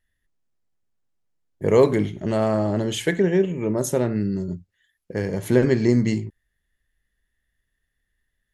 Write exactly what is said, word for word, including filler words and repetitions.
يا راجل، انا انا مش فاكر غير مثلا آه، افلام الليمبي.